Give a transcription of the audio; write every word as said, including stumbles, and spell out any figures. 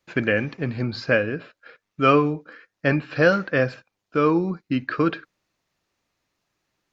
confident in himself, though, and felt as though he could